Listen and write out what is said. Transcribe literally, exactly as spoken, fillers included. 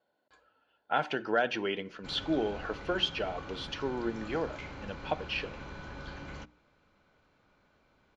After graduating from school, her first job was touring Europe in a puppet show.